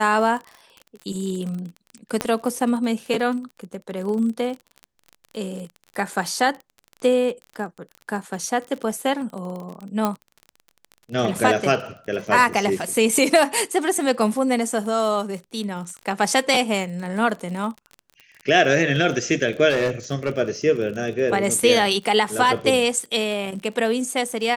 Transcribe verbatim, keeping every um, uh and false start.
gustaba. Y ¿qué otra cosa más me dijeron? Que te pregunte. Eh, Cafayate, ca- Cafayate puede ser o no. No, Calafate. Calafate, Calafate, Ah, sí, Calafate, sí. sí, sí, no, siempre se me confunden esos dos destinos. Cafayate es en el norte, ¿no? Claro, es en el norte, sí, tal cual, es- son re parecidos, pero nada que ver, uno Parecido. queda Y en la otra Calafate punta. es, eh, ¿en qué provincia sería?